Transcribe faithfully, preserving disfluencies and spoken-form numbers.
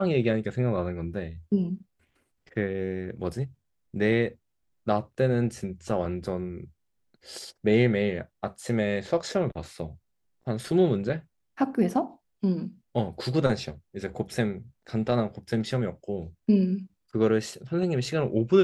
얘기하니까 생각나는 건데 응, 그 뭐지? 내 나 때는 진짜 완전 매일매일 아침에 수학 시험을 봤어. 한 스무 문제? 학교에서? 응, 어, 구구단 시험. 이제 곱셈 간단한 곱셈 시험이었고 응, 그거를 시- 선생님이 시간을 오 분을